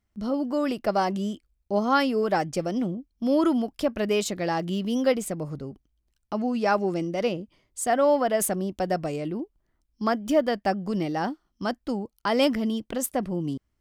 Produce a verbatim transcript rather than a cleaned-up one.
ಭೌಗೋಳಿಕವಾಗಿ Ohio ರಾಜ್ಯವನ್ನು ಮೂರು ಮುಖ್ಯ ಪ್ರದೇಶಗಳಾಗಿ ವಿಂಗಡಿಸಬಹುದು, ಅವು ಯಾವುವೆಂದರೆ ಸರೋವರ ಸಮೀಪದ ಬಯಲು, ಮಧ್ಯದ ತಗ್ಗುನೆಲ ಮತ್ತು ಅಲೆಘನಿ ಪ್ರಸ್ಥಭೂಮಿ.